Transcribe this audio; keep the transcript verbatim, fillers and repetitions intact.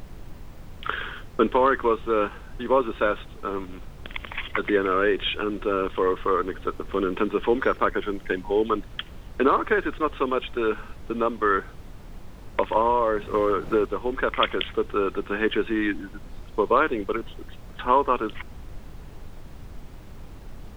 When Pádraig was uh, he was assessed um, at the N R H and uh, for for an, for an intensive home care package and came home. And in our case, it's not so much the the number of hours or the, the home care package that the, that the H S E is providing, but it's, it's how that is